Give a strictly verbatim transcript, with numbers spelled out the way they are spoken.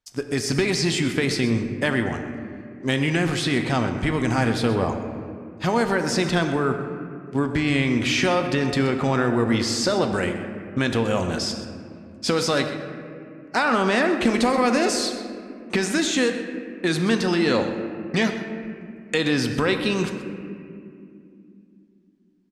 It's the biggest issue facing everyone. Man, you never see it coming. People can hide it so well. However, at the same time, we're, we're being shoved into a corner where we celebrate mental illness. So it's like, I don't know, man, can we talk about this? Because this shit is mentally ill. Yeah. It is breaking